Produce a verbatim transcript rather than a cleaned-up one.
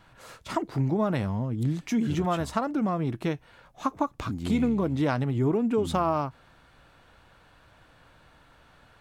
참 궁금하네요. 일 주, 그렇죠. 이 주 만에 사람들 마음이 이렇게 확확 바뀌는 예. 건지 아니면 여론조사